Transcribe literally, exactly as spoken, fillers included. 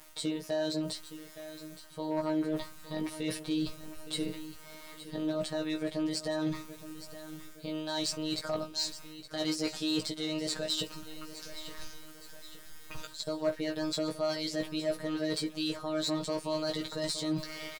two thousand four hundred fifty-two. And note how we've written this down in nice neat columns. That is the key to doing this question. So what we have done so far is that we have converted the horizontal formatted question